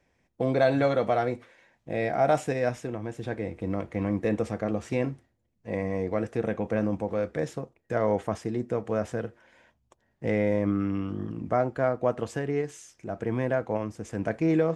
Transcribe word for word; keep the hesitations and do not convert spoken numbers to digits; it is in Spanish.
Un gran logro para mí. Eh, ahora hace, hace unos meses ya que, que no, que no intento sacar los cien. Eh, igual estoy recuperando un poco de peso. Te hago facilito, puedo hacer em, banca cuatro series. La primera con sesenta kilos.